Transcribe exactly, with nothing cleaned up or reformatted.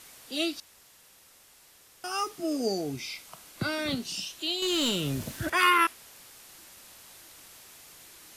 It's bubbles on Steam. Ah!